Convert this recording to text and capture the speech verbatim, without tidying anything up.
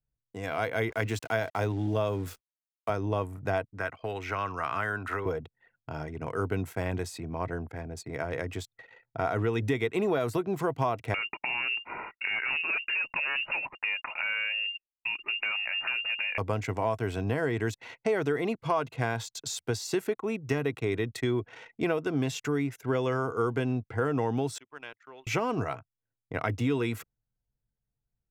Yeah, I I I just I I love I love that that whole genre, Iron Druid, uh, you know, urban fantasy, modern fantasy. I I just uh, I really dig it. Anyway, I was looking for a podcast. A bunch of authors and narrators. Hey, are there any podcasts specifically dedicated to, you know, the mystery, thriller, urban, paranormal, supernatural genre? You know, ideally